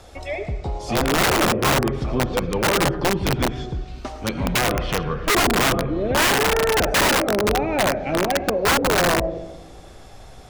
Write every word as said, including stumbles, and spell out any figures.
See, I like the word exclusive. The word exclusive is make my body shiver. I love it. Yeah, I like a lot. I like the overall.